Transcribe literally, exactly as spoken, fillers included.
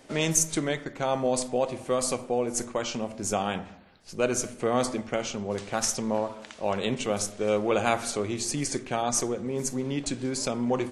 means to make the car more sporty, first of all, it's a question of design. So that is the first impression what a customer or an interest uh, will have. So he sees the car, so it means we need to do some modifications.